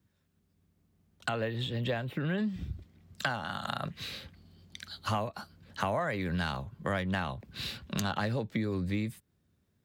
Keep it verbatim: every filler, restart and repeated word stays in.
Uh, ladies and gentlemen, uh, how how are you now, right now? Uh, I hope you'll be